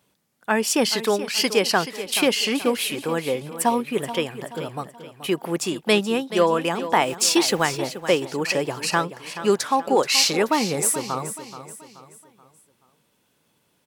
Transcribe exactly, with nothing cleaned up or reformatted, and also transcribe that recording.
而现实中，世界上确实有许多人遭遇了这样的噩梦。据估计，每年有两百七十万人被毒蛇咬伤，有超过十万人死亡。